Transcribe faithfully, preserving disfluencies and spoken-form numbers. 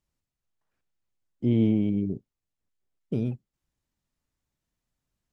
E sim,